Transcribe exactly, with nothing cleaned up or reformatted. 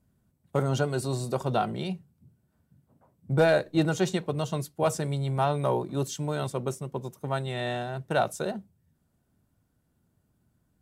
powiążemy Z U S z dochodami, B, jednocześnie podnosząc płacę minimalną i utrzymując obecne opodatkowanie pracy,